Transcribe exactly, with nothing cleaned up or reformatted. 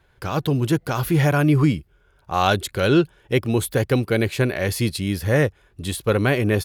کا تو مجھے کافی حیرانی ہوئی۔ آج کل ایک مستحکم کنکشن ایسی چیز ہے جس پر میں انحصار